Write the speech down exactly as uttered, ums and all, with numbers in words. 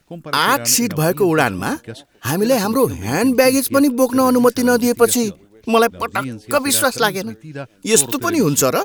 आँख सिट भएको उडानमा हामीलाई हाम्रो ह्यान्ड ब्यागेज पनि बोक्न अनुमति नदिएपछि मलाई पटक्क विश्वास लागेन। यस्तो पनि हुन्छ र?